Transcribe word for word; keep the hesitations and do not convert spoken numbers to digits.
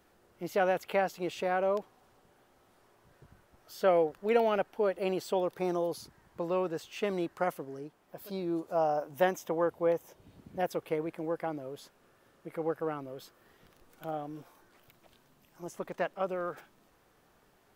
You see how that's casting a shadow? So we don't want to put any solar panels below this chimney, preferably. A few uh, vents to work with. That's okay, we can work on those. We can work around those. Um, let's look at that other